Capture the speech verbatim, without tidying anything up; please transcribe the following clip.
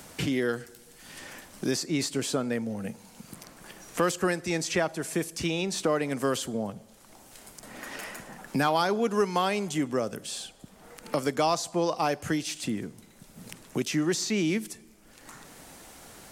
here this Easter Sunday morning. First Corinthians chapter fifteen, starting in verse one. Now I would remind you, brothers, of the gospel I preached to you, which you received,